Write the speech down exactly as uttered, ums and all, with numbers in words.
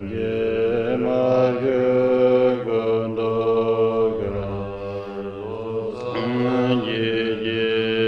Ye